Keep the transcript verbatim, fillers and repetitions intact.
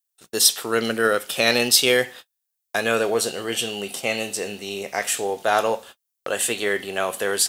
this perimeter of cannons here. I know there wasn't originally cannons in the actual battle, but I figured, you know, if there was